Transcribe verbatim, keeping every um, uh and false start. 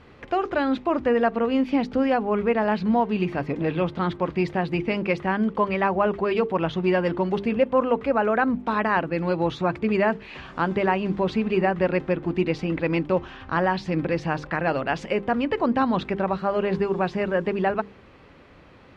El sector transporte de la provincia estudia volver a las movilizaciones. Los transportistas dicen que están con el agua al cuello por la subida del combustible, por lo que valoran parar de nuevo su actividad ante la imposibilidad de repercutir ese incremento a las empresas cargadoras. Eh, también te contamos que trabajadores de Urbaser de Vilalba